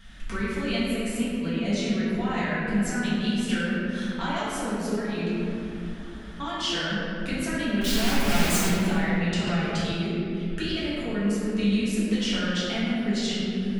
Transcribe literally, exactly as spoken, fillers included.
briefly and succinctly as you require concerning Easter, I also exhort you, ensure, concerning which likewise desired me to write to you, be in accordance with the use of the church and the Christian